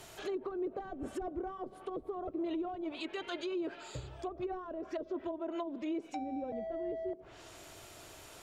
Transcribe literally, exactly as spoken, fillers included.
Цей комітет забрав сто сорок мільйонів, і ти тоді їх попіарився, що повернув двісті мільйонів. Та ви